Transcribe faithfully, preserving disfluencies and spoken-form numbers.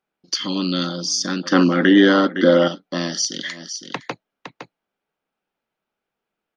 Tona Santa Maria da Base.